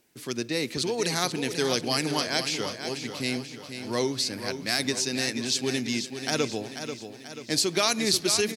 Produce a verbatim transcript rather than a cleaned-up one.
for the day. Because what would happen if they were like, well, I don't want extra? Well, it became gross and had maggots in it and just wouldn't be edible. And so God knew specifically